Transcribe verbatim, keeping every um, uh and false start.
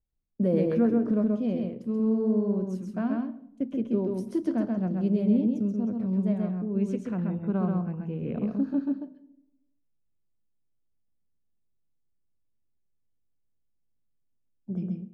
네, 그러, 그렇게 두 주가 특히 또 스투트가트랑 뮌헨이 좀 서로 경쟁하고 의식하는 그런 관계예요. 네.